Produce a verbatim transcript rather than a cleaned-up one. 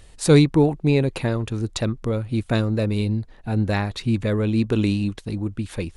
So he brought me an account of the temper he found them in, and that he verily believed they would be faithful.